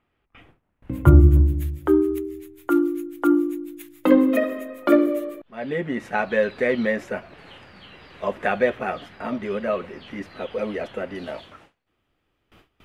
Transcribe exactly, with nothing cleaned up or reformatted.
My name is Abel Tay Mensah of Tabe Farms. I'm the owner of the fish park where we are studying now.